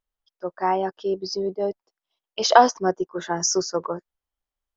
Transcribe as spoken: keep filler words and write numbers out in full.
tokája képződött, és asztmatikusan szuszogott.